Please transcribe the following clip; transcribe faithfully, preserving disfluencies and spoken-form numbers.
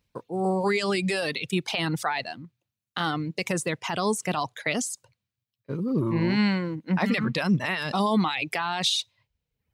really good if you pan fry them um, because their petals get all crisp. Ooh, mm, mm-hmm. I've never done that. Oh my gosh.